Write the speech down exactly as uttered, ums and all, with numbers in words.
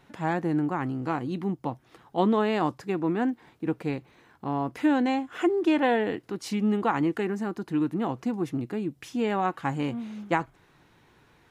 봐야 되는 거 아닌가. 이분법. 언어에 어떻게 보면 이렇게 어, 표현의 한계를 또 짓는 거 아닐까 이런 생각도 들거든요. 어떻게 보십니까? 이 피해와 가해, 음. 약